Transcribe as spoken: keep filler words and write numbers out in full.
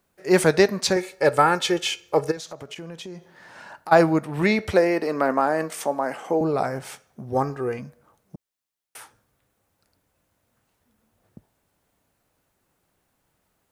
If I didn't take advantage of this opportunity, I would replay it in my mind for my whole life, wondering.